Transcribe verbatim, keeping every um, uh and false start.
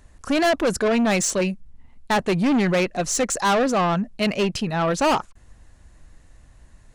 Cleanup was going nicely at the union rate of six hours on and eighteen hours off.